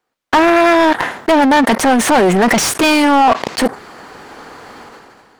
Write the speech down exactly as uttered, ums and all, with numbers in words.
ああ、でもなんかちょ、そうです。なんか視点をちょっ